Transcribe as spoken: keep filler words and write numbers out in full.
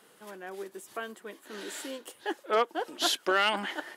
Oh, I know where the sponge went from the sink. Oh, sprung.